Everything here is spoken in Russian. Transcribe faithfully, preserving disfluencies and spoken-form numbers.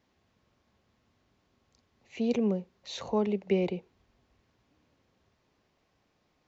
фильмы с холли бери